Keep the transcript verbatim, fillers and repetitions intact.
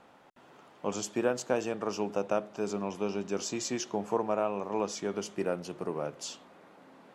Els aspirants que hagen resultat aptes en els dos exercicis conformaran la relació d'aspirants aprovats.